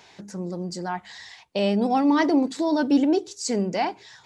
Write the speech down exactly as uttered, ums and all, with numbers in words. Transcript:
katılımcılar. E, normalde mutlu olabilmek için de